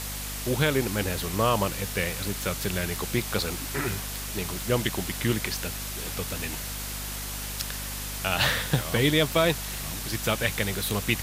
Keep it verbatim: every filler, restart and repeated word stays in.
puhelin menee sun naaman eteen ja sit sä oot silleen niinku pikkasen niinku jompikumpi kylkistä tota niin ää, peiliä päin. Ja sit sä oot ehkä niinku, sulla on pitkä